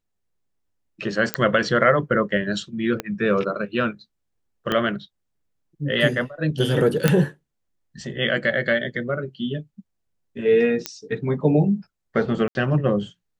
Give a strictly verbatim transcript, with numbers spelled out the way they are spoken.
que sabes que me ha parecido raro, pero que han asumido gente de otras regiones, por lo menos. Ok, Eh, acá en Barranquilla, desarrolla. sí, eh, acá, acá- acá en Barranquilla es, es muy común, pues nosotros tenemos los,